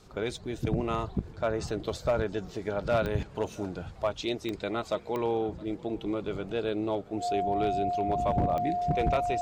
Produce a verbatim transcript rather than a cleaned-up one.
Cărescu este una care este într-o stare de degradare profundă. Pacienții internați acolo, din punctul meu de vedere, nu au cum să evolueze într-un mod favorabil. Tentația